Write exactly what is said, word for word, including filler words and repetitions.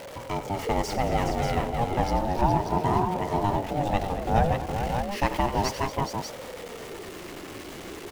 Chacun de